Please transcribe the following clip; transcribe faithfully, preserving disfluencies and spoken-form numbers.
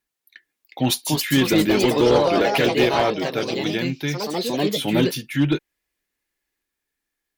Constitué d'un des rebords de la caldeira de Taburuyente, son altitude